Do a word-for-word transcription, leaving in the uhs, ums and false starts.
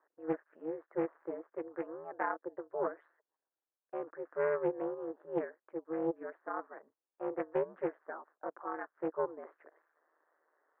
He refused to assist in bringing about the divorce, and prefer remaining here to grieve your sovereign and avenge yourself upon a fickle mistress.